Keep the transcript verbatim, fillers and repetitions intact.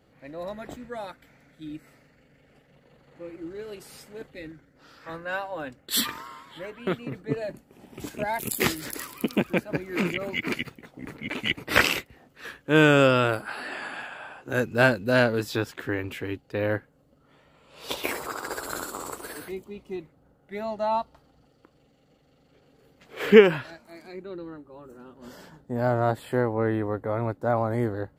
I know how much you rock, Heath, but you're really slipping on that one. Maybe you need a bit of traction for some of your jokes. Uh, that that that was just cringe right there. I think we could build up. I, I, I don't know where I'm going with that one. Yeah, I'm not sure where you were going with that one either.